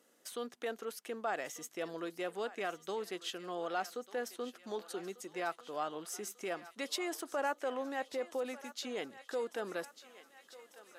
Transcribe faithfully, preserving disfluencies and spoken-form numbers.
sunt pentru schimbarea sistemului de vot, iar douăzeci și nouă la sută sunt mulțumiți de actualul sistem. De ce e supărată lumea pe politicieni? Căutăm răspunsuri.